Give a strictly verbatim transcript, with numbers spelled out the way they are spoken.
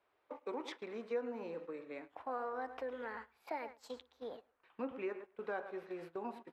Ручки ледяные были. Холодно, садики. Мы плед туда отвезли из дома.